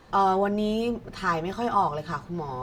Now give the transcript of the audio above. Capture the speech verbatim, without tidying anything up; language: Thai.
เอ่อวันนี้ถ่ายไม่ค่อยออกเลยค่ะคุณหมอ